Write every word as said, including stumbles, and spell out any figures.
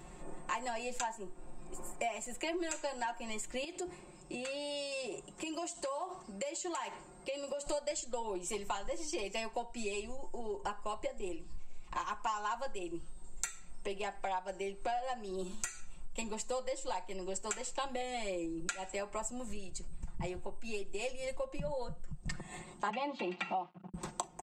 Aí não, aí ele fala assim, é, se inscreva no meu canal quem não é inscrito. E quem gostou, deixa o like. Quem não gostou, deixa dois. Ele fala desse jeito. Aí eu copiei o, o, a cópia dele, a, a palavra dele. Peguei a palavra dele para mim. Quem gostou, deixa o like. Quem não gostou, deixa também. E até o próximo vídeo. Aí eu copiei dele e ele copiou outro. Tá vendo, gente? Ó.